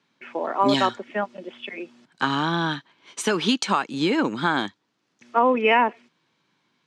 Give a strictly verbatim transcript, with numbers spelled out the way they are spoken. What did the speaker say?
for, all yeah. about the film industry. Ah, so he taught you, huh? Oh, yes.